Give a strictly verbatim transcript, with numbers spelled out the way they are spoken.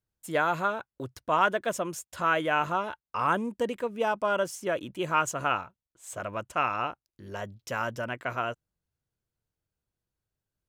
अस्याः उत्पादकसंस्थायाः आन्तरिकव्यापारस्य इतिहासः सर्वथा लज्जाजनकः।